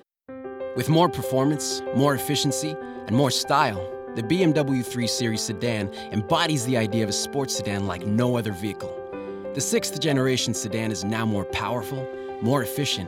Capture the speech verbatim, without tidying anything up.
With more performance, more efficiency, and more style, the B M W three Series sedan embodies the idea of a sports sedan like no other vehicle. The sixth generation sedan is now more powerful, more efficient,